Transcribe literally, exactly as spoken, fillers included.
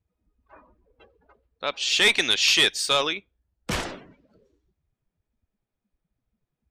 Stop shaking the shit, Sully.